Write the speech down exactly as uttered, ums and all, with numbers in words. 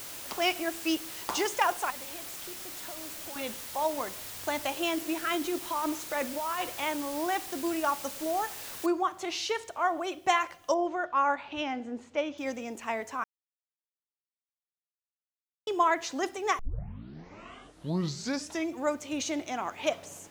Plant your feet just outside the hips. Keep the toes pointed forward. Plant the hands behind you, palms spread wide, and lift the booty off the floor. We want to shift our weight back over our hands and stay here the entire time. March, lifting that, resisting rotation in our hips.